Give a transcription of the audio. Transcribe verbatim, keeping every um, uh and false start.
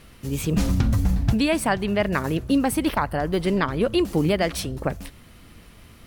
Via i saldi invernali, in Basilicata dal due gennaio, in Puglia dal cinque.